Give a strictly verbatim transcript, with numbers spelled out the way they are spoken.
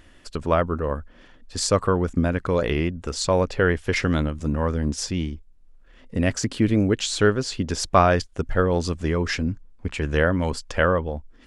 of Labrador to succor with medical aid the solitary fishermen of the northern sea, in executing which service he despised the perils of the ocean, which are there most terrible,